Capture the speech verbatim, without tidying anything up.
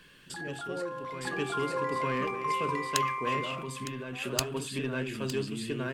Pessoas que tu conhece, pessoas que tu conhece fazendo side quest, possibilidade, te dá a possibilidade de fazer outros finais.